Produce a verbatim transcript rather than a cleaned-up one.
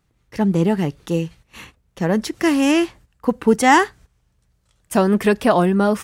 그럼 내려갈게. 결혼 축하해. 곧 보자. 전 그렇게 얼마 후